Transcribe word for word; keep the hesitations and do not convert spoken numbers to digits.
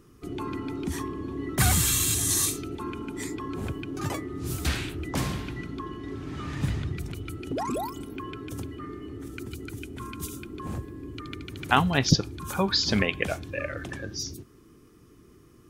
How am I supposed to make it up there? Because